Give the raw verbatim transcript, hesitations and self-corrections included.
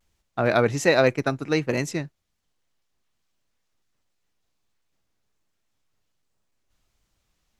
A ver, a ver si se, a ver qué tanto es la diferencia.